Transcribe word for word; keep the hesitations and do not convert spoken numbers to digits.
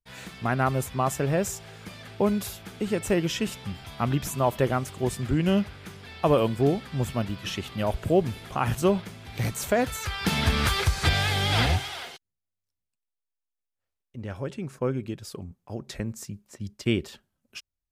Mein Name ist Marcel Hess und ich erzähle Geschichten. Am liebsten auf der ganz großen Bühne, aber irgendwo muss man die Geschichten ja auch proben. Also, let's fetz! In der heutigen Folge geht es um Authentizität.